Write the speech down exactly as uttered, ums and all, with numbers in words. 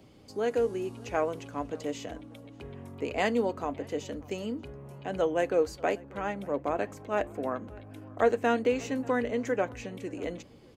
LEGO League Challenge Competition. The annual competition theme and the LEGO Spike Prime robotics platform are the foundation for an introduction to the engineering